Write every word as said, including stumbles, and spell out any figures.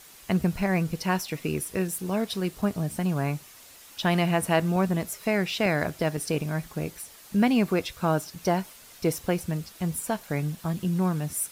and comparing catastrophes is largely pointless anyway. China has had more than its fair share of devastating earthquakes, many of which caused death, displacement, and suffering on enormous